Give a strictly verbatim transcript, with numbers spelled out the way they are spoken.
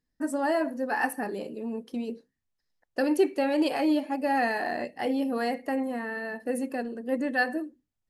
صغير بتبقى اسهل يعني من الكبير. طب انتي بتعملي اي حاجة، اي هوايات تانية فيزيكال غير الرياضة؟